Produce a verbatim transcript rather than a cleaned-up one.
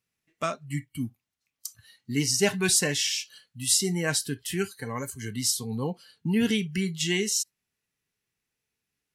Pas du tout. Les herbes sèches du cinéaste turc, alors là, il faut que je dise son nom, Nuri Bilge